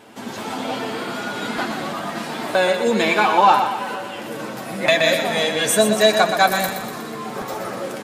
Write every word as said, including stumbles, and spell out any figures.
呃，乌梅甲蚵啊，袂袂袂袂酸这甘甘的。